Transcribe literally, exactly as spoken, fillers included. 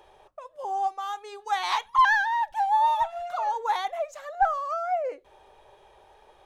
โผล่มามีแหวนมาแกขอแหวนให้ฉันเลย